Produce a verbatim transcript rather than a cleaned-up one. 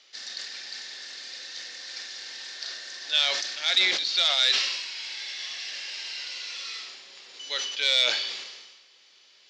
Now, how do you decide what uh,